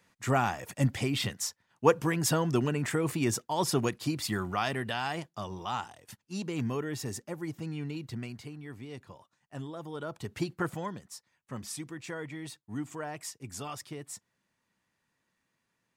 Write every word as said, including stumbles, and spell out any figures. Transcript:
drive, and patience. What brings home the winning trophy is also what keeps your ride or die alive. eBay Motors has everything you need to maintain your vehicle and level it up to peak performance. From superchargers, roof racks, exhaust kits.